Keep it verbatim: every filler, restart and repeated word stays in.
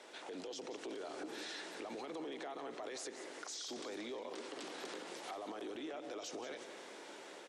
en dos oportunidades. La mujer dominicana me parece superior a la mayoría de las mujeres